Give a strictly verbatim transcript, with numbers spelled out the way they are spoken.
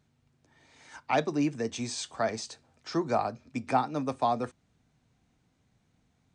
I believe that Jesus Christ, true God, begotten of the Father,